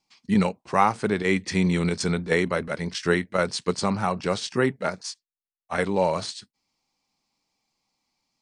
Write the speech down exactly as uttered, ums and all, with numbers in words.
you know, profited eighteen units in a day by betting straight bets, but somehow just straight bets, I lost